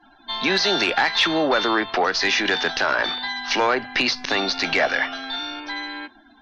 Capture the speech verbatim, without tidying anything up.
Using the actual weather reports issued at the time, Floyd pieced things together.